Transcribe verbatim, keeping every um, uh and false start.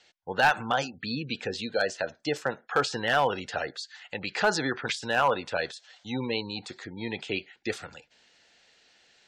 Well, that might be because you guys have different personality types, and because of your personality types, you may need to communicate differently.